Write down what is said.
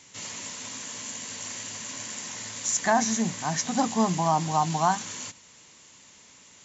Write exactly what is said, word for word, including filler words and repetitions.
Скажи, а что такое бла-бла-бла?